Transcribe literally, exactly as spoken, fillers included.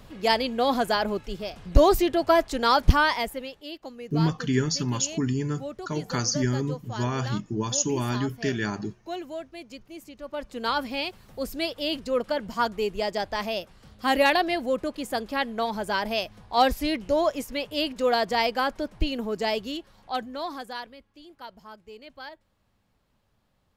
यानी नौ हजार होती है। दो सीटों का चुनाव था, ऐसे में एक उम्मीदवार uma criança masculina caucasiano varre o assoalho telhado। कुल वोट में जितनी सीटों पर चुनाव है उसमें एक जोड़कर भाग दे दिया जाता है। हरियाणा में वोटों की संख्या नौ हजार है और सीट दो, इसमें एक जोड़ा जाएगा तो तीन हो जाएगी और नौ हजार में तीन का भाग देने पर